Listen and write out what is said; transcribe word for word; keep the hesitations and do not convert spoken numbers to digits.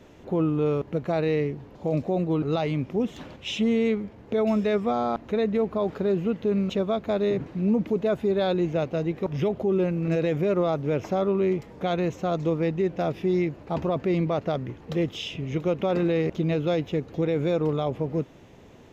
pe care Hong Kongul l-a impus și pe undeva cred eu că au crezut în ceva care nu putea fi realizat, adică jocul în reverul adversarului care s-a dovedit a fi aproape imbatabil. Deci jucătoarele chinezoaice cu reverul au făcut